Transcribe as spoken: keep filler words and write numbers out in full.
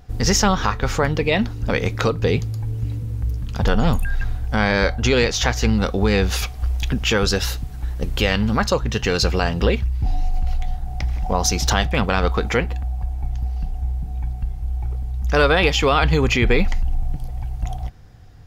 Is this our hacker friend again? I mean, it could be. I don't know. Uh, Juliet's chatting with Joseph again. Am I talking to Joseph Langley? Whilst he's typing, I'm going to have a quick drink. Hello there, yes you are, and who would you be?